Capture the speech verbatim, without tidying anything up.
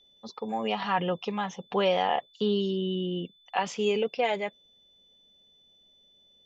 Es como viajar lo que más se pueda y así de lo que haya